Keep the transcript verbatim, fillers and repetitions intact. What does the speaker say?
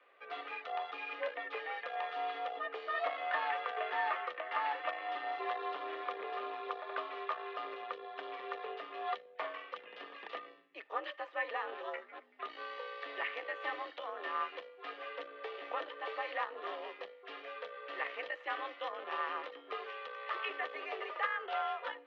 Y cuando estás bailando, la gente se amontona. Y cuando estás bailando, la gente se amontona. Y te siguen gritando.